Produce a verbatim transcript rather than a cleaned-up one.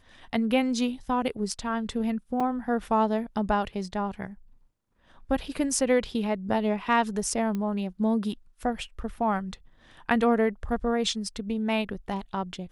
and Genji thought it was time to inform her father about his daughter. But he considered he had better have the ceremony of Mogi first performed, and ordered preparations to be made with that object.